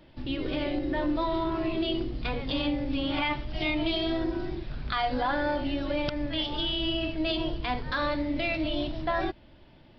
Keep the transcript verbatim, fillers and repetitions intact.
You in the morning and in the afternoon. I love you in the evening and underneath the